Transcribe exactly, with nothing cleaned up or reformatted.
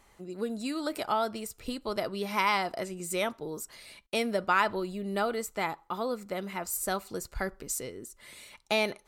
When you look at all of these people that we have as examples in the Bible, you notice that all of them have selfless purposes. And